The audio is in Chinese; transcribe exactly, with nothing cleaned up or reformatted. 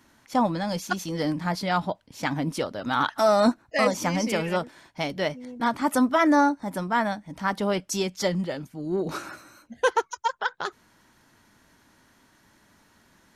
像我们那个 C 型人，他是要想很久的嘛，嗯嗯，想很久的时候，哎，对，嗯、那他怎么办呢？他怎么办呢？他就会接真人服务。